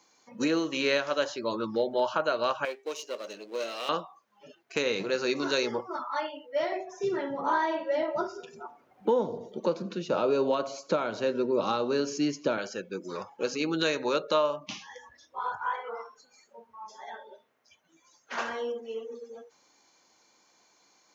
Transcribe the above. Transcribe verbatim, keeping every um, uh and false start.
will 뒤에 하다시가 오면 뭐 뭐 하다가 할 것이다가 되는 거야. 오케이. 그래서 이 문장이 뭐? I will see 말고 I will watch stars. 어, 똑같은 뜻이야. I will watch stars 해도 되고요. I will see stars 해도 되고요. 그래서 이 문장이 뭐였다? I will